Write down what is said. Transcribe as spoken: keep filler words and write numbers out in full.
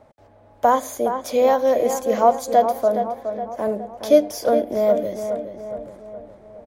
Basseterre ist die Hauptstadt von Saint Kitts und Nevis.